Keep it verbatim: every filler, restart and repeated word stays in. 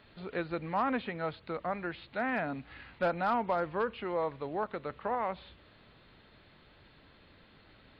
is admonishing us to understand that now by virtue of the work of the cross,